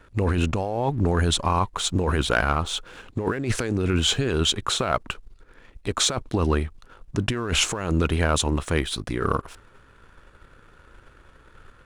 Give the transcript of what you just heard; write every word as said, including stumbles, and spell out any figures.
nor his dog, nor his ox, nor his ass, nor anything that is his except, except Lily, the dearest friend that he has on the face of the earth.